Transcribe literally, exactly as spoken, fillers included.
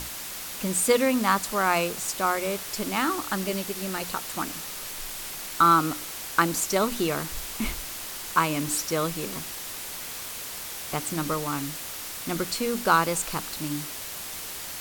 considering that's where I started to now, I'm going to give you my top twenty. Um, I'm still here. I am still here. That's number one. Number two, God has kept me.